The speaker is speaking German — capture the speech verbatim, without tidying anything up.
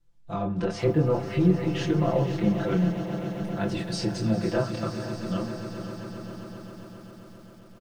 Ähm, das hätte noch viel, viel schlimmer ausgehen können, als ich bis jetzt immer gedacht habe, ne?